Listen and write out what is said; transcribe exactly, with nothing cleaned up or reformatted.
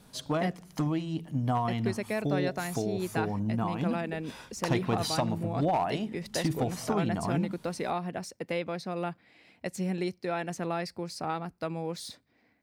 Kyllä se kertoo jotain siitä, että minkälainen se lihavan muotti yhteiskunnassa on, että se on niin kuin tosi ahdas, että ei voisi olla, että siihen liittyy aina se laiskuus, saamattomuus,